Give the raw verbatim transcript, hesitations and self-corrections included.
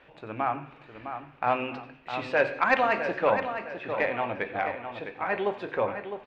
to the man, to the man, and she says, "I'd like to come." She's getting on a bit now. She said, "I'd love to come."